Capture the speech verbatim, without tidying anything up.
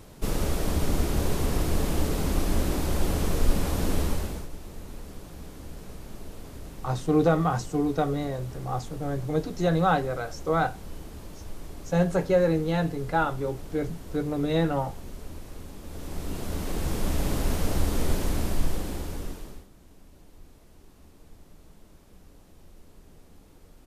Assolutam- assolutamente, ma assolutamente, come tutti gli animali del resto, eh. Senza chiedere niente in cambio, o per, perlomeno.